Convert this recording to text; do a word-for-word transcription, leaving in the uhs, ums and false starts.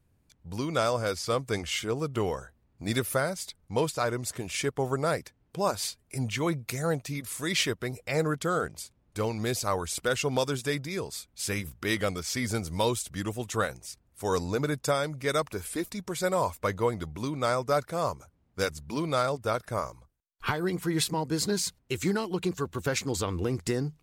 Blue Nile has something she'll adore. Need it fast? Most items can ship overnight. Plus, enjoy guaranteed free shipping and returns. Don't miss our special Mother's Day deals. Save big on the season's most beautiful trends. For a limited time, get up to fifty percent off by going to Blue Nile dot com. That's Blue Nile dot com. Hiring for your small business? If you're not looking for professionals on LinkedIn,